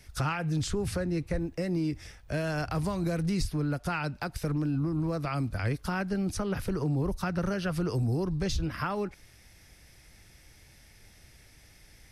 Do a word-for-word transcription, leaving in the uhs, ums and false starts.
قاعد نشوف أني كان أني أفانغارديست ولا قاعد أكثر من الوضع متاعي، قاعد نصلح في الأمور وقاعد نراجع في الأمور باش نحاول